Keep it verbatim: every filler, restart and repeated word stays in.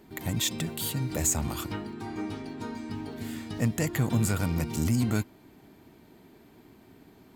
ein Stückchen besser machen. Entdecke unseren mit Liebe